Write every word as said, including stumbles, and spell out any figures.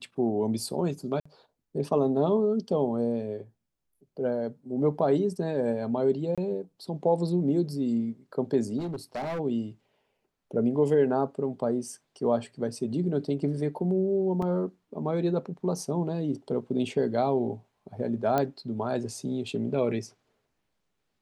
tipo, ambições e tudo mais. Ele fala, não, então, é, pra, o meu país, né, a maioria é- são povos humildes e campesinos, tal, e para mim governar para um país que eu acho que vai ser digno, eu tenho que viver como a maior, a maioria da população, né, e para eu poder enxergar o, a realidade e tudo mais, assim, achei muito da hora isso.